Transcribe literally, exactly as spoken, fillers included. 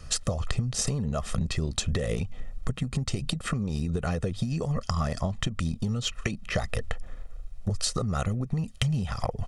thought him sane enough until today, but you can take it from me that either he or I ought to be in a straitjacket. What's the matter with me anyhow?